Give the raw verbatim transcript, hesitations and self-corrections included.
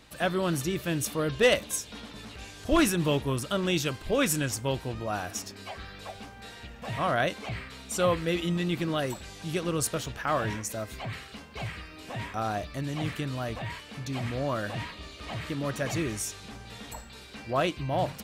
everyone's defense for a bit. Poison vocals unleash a poisonous vocal blast. Alright. So maybe, and then you can like, you get little special powers and stuff. Uh, and then you can like, do more. Get more tattoos. White malt.